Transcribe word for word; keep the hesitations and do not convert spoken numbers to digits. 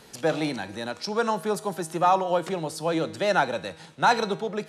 Berlina, gdje je na čuvenom filmskom festivalu ovaj film osvojio dve nagrade. Nagradu publike